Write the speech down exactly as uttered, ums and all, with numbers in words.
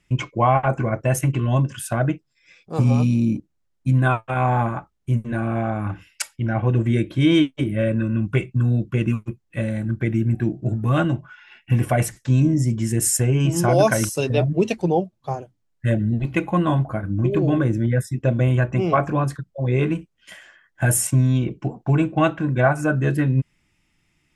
vinte e quatro até cem quilômetros, sabe? Aham. E, e na e na e na rodovia aqui, é, no, no, pe- no período é, no perímetro urbano, ele faz quinze dezesseis, sabe, cara? Nossa, ele é Então, muito econômico, cara. é muito econômico, cara, muito bom O... mesmo. E assim também já tem Hum. quatro anos que eu tô com ele. Assim, por, por enquanto, graças a Deus, ele